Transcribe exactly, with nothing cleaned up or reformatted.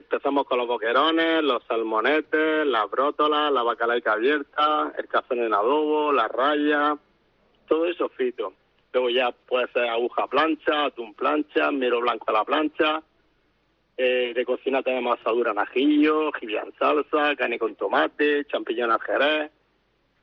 Empezamos con los boquerones, los salmonetes, las brótolas, la bacalaica abierta, el cazón en adobo, la raya, todo eso frito. Luego ya puede ser aguja plancha, atún plancha, mero blanco a la plancha. Eh, de cocina tenemos asadura en ajillo, jibia en salsa, carne con tomate, champiñón al jerez.